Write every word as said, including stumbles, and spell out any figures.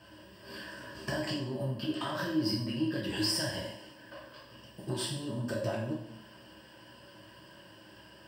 ताकि वो उनकी आखिरी ज़िंदगी का जो हिस्सा है उसमें उनका ताल्लुक